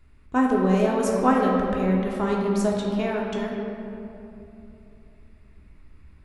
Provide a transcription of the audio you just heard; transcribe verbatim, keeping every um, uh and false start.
By the way, I was quite unprepared to find him such a character.